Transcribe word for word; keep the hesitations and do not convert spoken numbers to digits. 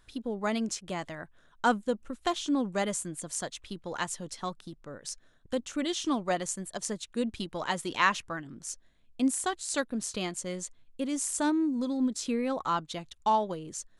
people running together, of the professional reticence of such people as hotel keepers, the traditional reticence of such good people as the Ashburnhams. In such circumstances, it is some little material object always,